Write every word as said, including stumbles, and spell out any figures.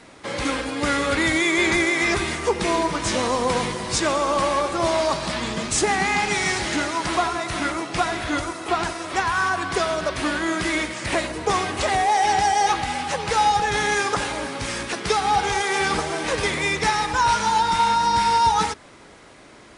눈물이 멈춰져도 이제는 goodbye goodbye goodbye 나를 떠나보니 행복해 한 걸음 한 걸음 네가